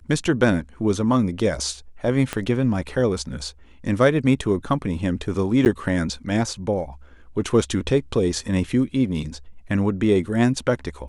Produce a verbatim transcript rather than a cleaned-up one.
Mister Bennet, who was among the guests, having forgiven my carelessness, invited me to accompany him to the Liederkranz masked ball, which was to take place in a few evenings, and would be a grand spectacle.